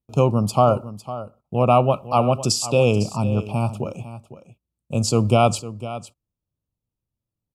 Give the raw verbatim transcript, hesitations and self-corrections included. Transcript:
pilgrim's heart. Lord, I want, Lord, I want to stay, I want to stay on your pathway. On your pathway. And so God's, so God's